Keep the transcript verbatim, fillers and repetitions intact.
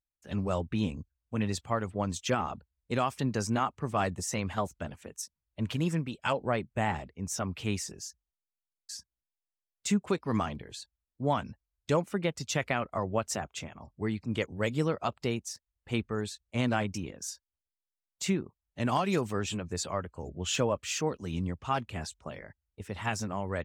and well-being. When it is part of one's job, it often does not provide the same health benefits and can even be outright bad in some cases. Two quick reminders. One, don't forget to check out our WhatsApp channel where you can get regular updates, papers, and ideas. Two, an audio version of this article will show up shortly in your podcast player if it hasn't already.